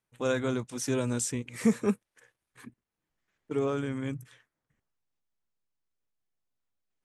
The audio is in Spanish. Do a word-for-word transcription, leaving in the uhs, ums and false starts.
Por algo le pusieron así, probablemente.